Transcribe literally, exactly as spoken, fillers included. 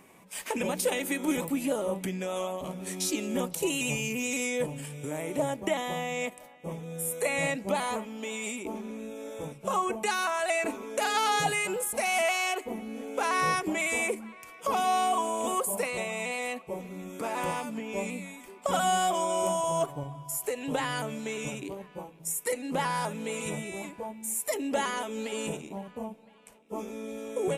And I'm trying to break we up, you know. She no care, ride or die. Stand by me. Oh, darling, darling, stand by me. Oh, stand by me. Oh, stand by me. Stand by me. Stand by me.